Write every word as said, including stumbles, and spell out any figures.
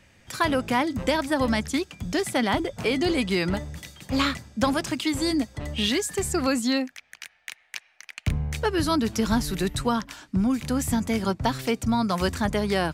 Tra local d'herbes aromatiques, de salades et de légumes. Là, dans votre cuisine, juste sous vos yeux. Pas besoin de terrasse ou de toit. Moulto s'intègre parfaitement dans votre intérieur.